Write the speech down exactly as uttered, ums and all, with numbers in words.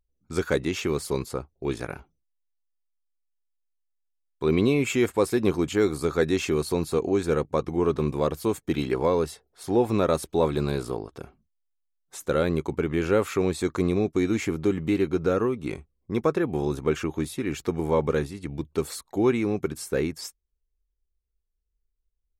заходящего солнца озера. Пламенеющее в последних лучах заходящего солнца озеро под городом дворцов переливалось, словно расплавленное золото. Страннику, приближавшемуся к нему по идущей вдоль берега дороги, не потребовалось больших усилий, чтобы вообразить, будто вскоре ему предстоит